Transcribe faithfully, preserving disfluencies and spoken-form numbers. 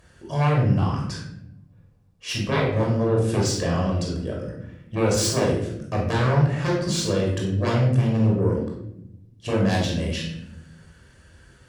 are not. She brought one little fist down onto the other. You're a slave, a bound, helpless slave to one thing in the world, your imagination.